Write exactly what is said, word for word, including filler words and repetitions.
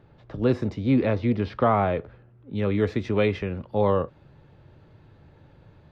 to listen to you as you describe, you know, your situation or